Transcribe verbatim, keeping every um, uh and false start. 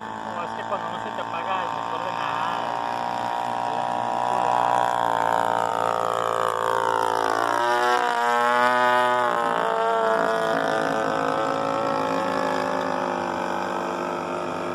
No, es que cuando no se te apaga el motor de nada.